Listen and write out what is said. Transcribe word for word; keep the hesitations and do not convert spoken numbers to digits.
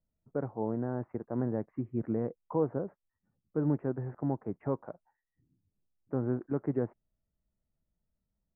súper joven a cierta manera exigirle cosas, pues muchas veces como que choca. Entonces, lo que yo hacía